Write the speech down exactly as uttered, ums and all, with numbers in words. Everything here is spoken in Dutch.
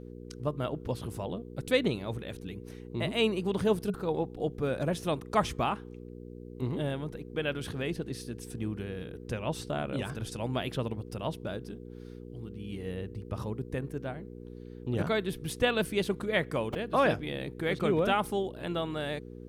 wat mij op was gevallen. Uh, twee dingen over de Efteling. Mm-hmm. Uh, Eén, ik wil nog heel veel terugkomen op, op uh, restaurant Kasbah. Mm-hmm. Uh, want ik ben daar dus geweest. Dat is het vernieuwde terras daar. Ja. Of het restaurant. Maar ik zat er op het terras buiten. Onder die, uh, die pagodententen daar. Ja. Dan kan je dus bestellen via zo'n Q R-code. Hè? Dus oh, ja. dan heb je een Q R-code nieuw, op tafel. En dan uh,